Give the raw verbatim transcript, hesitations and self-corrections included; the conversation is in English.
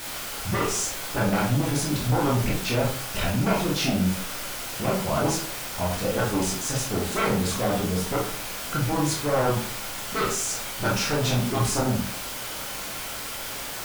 This the magnificent modern picture cannot achieve. Likewise, after every successful film described in this book could be inscribed, this the Trenchant Ibsen